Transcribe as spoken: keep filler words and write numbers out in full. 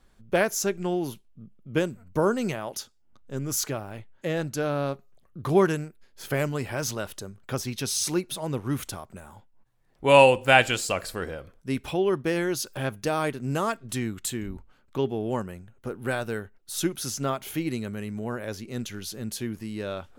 bat signal's been burning out in the sky, and uh, Gordon's family has left him because he just sleeps on the rooftop now. Well, that just sucks for him. The polar bears have died not due to global warming, but rather Soups is not feeding him anymore as he enters into the uh,